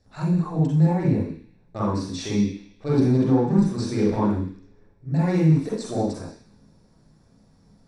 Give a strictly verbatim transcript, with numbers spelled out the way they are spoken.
"Who called Marian?" answered she, closing the door ruthlessly upon him. "Marian Fitzwalter."